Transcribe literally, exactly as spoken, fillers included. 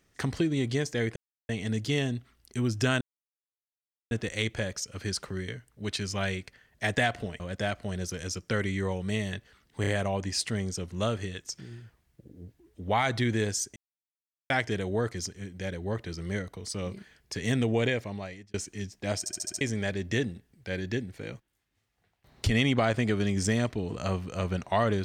completely against everything. And again, it was done at the apex of his career, which is like at that point, at that point, as a as a thirty year old man who had all these strings of love hits, mm. why do this? The fact that it worked is that it worked is a miracle. So mm. to end the what if, I'm like, it just it's that's it's amazing that it didn't that it didn't fail. Can anybody think of an example of of an artist